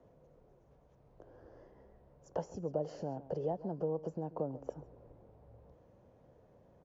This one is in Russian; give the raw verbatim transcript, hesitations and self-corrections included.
Спасибо большое, приятно было познакомиться.